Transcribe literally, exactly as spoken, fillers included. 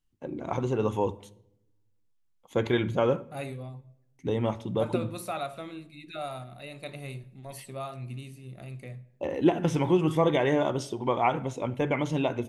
احدث الاضافات. فاكر البتاع ده؟ ايوه. تلاقيه محطوط بقى وانت كل. بتبص على الافلام الجديده ايا كان ايه هي، مصري بقى انجليزي ايا كان؟ آه، لا بس ما كنتش بتفرج عليها بقى، بس ببقى عارف، بس متابع مثلا، لا ده